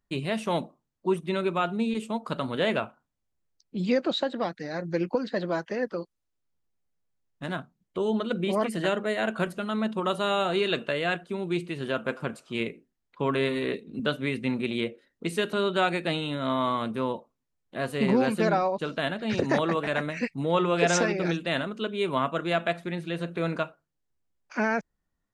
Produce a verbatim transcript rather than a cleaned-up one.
ये है शौक, कुछ दिनों के बाद में ये शौक खत्म हो जाएगा। ये तो सच बात है यार, बिल्कुल सच बात है ये तो। है ना। तो मतलब बीस और तीस क्या। हजार रुपये यार खर्च करना, मैं थोड़ा सा ये लगता है यार, क्यों बीस तीस हजार रुपये खर्च किए थोड़े दस बीस दिन के लिए। इससे अच्छा तो जाके कहीं अ, जो ऐसे घूम वैसे फिर आओ। चलता है ना कहीं मॉल वगैरह में, मॉल वगैरह में भी सही तो बात। मिलते हैं ना, मतलब ये वहां पर भी आप एक्सपीरियंस ले सकते हो इनका। हाँ,